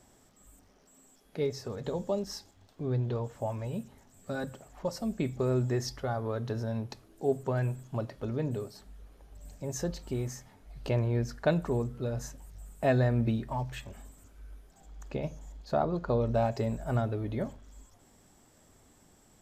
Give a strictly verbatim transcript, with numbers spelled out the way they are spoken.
Okay, so it opens window for me, but for some people this driver doesn't open multiple windows. In such case, you can use Control plus L M B option. Okay, so I will cover that in another video.